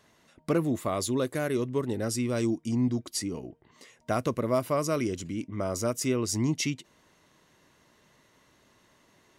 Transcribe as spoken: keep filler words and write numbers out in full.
Prvú fázu lekári odborne nazývajú indukciou. Táto prvá fáza liečby má za cieľ zničiť